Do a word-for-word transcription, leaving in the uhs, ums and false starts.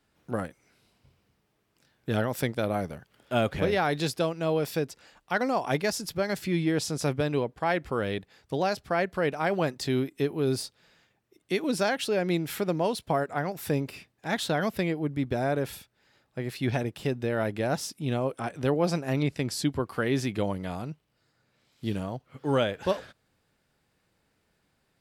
Right. Yeah, I don't think that either. Okay. But yeah, I just don't know if it's... I don't know. I guess it's been a few years since I've been to a Pride Parade. The last Pride Parade I went to, it was... It was actually, I mean, for the most part, I don't think... Actually, I don't think it would be bad if... Like, if you had a kid there, I guess. You know, I, there wasn't anything super crazy going on. You know? Right. But...